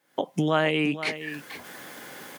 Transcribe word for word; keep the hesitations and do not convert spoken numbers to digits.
like... like